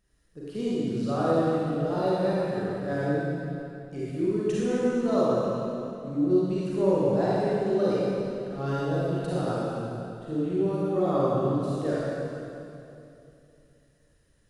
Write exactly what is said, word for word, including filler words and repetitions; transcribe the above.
The king desired him to die after, adding, "If you return to Nala, you will be thrown back into the lake, time after time, till you are drowned in its depth."